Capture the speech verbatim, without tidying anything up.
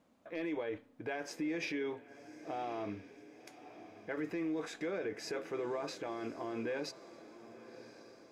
Anyway, that's the issue. Um, everything looks good except for the rust on, on this.